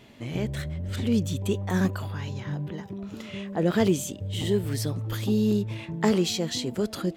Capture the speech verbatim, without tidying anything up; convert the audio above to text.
Être fluidité incroyable. Alors allez-y, je vous en prie, allez chercher votre